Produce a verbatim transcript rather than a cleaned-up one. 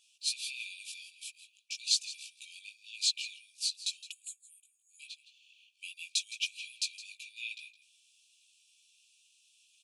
meaning to educate and calculated.